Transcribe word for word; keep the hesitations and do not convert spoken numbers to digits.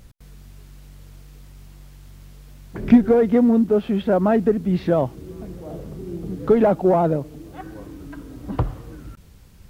Que coi que montou su samai per pisò. Coi la quadro.